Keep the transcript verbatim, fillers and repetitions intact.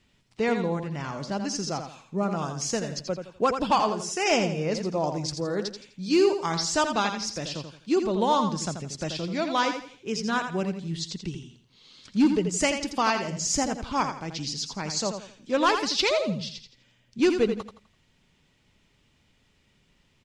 Their Lord and ours. Now, this is a run-on sentence, but what Paul is saying is, with all these words, you are somebody special. You belong to something special. Your life is not what it used to be. You've been sanctified and set apart by Jesus Christ. So your life has changed. You've been